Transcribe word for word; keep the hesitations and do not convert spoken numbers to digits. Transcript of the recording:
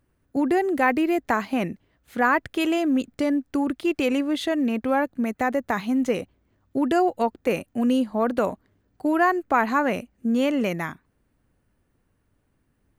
ᱩᱰᱟᱹᱱ ᱜᱟᱹᱰᱤᱨᱮ ᱛᱟᱦᱮᱸᱱ ᱯᱷᱨᱟᱴ ᱠᱮᱞᱮ ᱢᱤᱫᱴᱟᱝ ᱛᱩᱨᱠᱤ ᱴᱮᱞᱤᱵᱷᱤᱥᱚᱱ ᱱᱮᱴᱣᱟᱨᱠ ᱢᱮᱛᱟᱫᱮ ᱛᱟᱦᱮᱸᱱ ᱡᱮ ᱩᱰᱟᱹᱣ ᱚᱠᱛᱮ ᱩᱱᱤ ᱦᱚᱲ ᱫᱚ ᱠᱩᱨᱟᱱ ᱯᱟᱲᱦᱟᱣ ᱮ ᱧᱮᱞ ᱞᱮᱱᱟ ᱾